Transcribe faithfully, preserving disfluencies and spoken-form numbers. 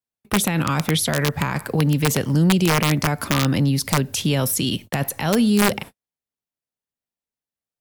percent off your starter pack when you visit lumi deodorant dot com and use code T L C. That's L U